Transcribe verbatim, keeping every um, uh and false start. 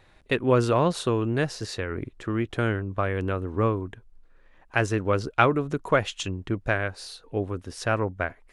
It was also necessary to return by another road, as it was out of the question to pass over the Saddleback.